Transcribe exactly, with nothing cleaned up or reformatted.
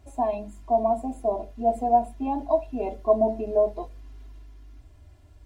Sainz como asesor y a Sebastián Ogier como piloto.